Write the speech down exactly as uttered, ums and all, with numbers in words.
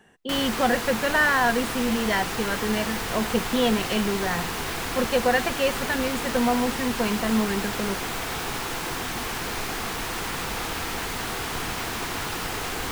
Y con respecto a la visibilidad que va a tener o que tiene el lugar, porque acuérdate que eso también se toma mucho en cuenta al momento de colocar.